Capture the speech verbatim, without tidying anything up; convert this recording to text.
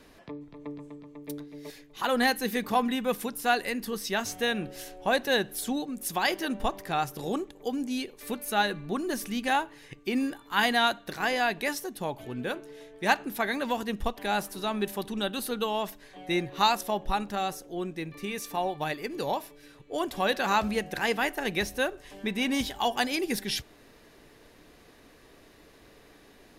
Hallo und herzlich willkommen, liebe Futsal-Enthusiasten. Heute zum zweiten Podcast rund um die Futsal-Bundesliga in einer Dreier-Gäste-Talk-Runde. Wir hatten vergangene Woche den Podcast zusammen mit Fortuna Düsseldorf, den H S V Panthers und dem T S V Weil-Imdorf. Und heute haben wir drei weitere Gäste, mit denen ich auch ein ähnliches Gespräch